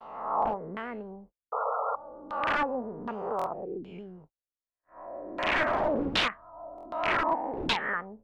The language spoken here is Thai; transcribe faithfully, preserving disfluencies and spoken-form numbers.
หน้านี้ทำตัวดีแบบนั้น